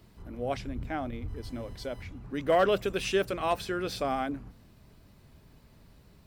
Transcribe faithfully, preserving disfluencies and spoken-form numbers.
and Washington County is no exception. Regardless of the shift in officers assigned,